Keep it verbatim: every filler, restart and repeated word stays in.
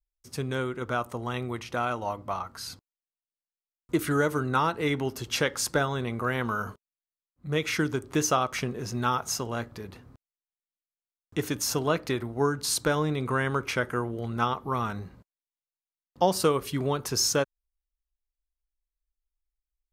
to note about the language dialog box. If you're ever not able to check spelling and grammar, make sure that this option is not selected. If it's selected, Word's spelling and grammar checker will not run. Also, if you want to set